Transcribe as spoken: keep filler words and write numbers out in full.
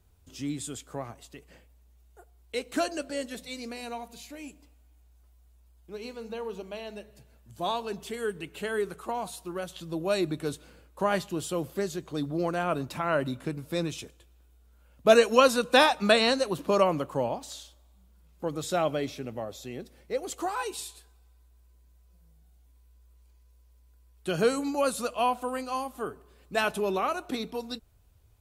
Jesus Christ. It, it couldn't have been just any man off the street. You know, even there was a man that volunteered to carry the cross the rest of the way because Christ was so physically worn out and tired he couldn't finish it. But it wasn't that man that was put on the cross for the salvation of our sins. It was Christ. To whom was the offering offered? Now, to a lot of people, the